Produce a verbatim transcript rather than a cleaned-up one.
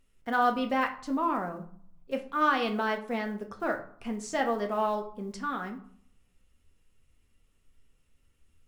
and I'll be back tomorrow, if I and my friend the clerk can settle it all in time."